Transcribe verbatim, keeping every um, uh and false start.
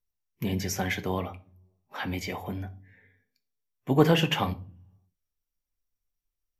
年纪三十多了，还没结婚呢。不过他是厂……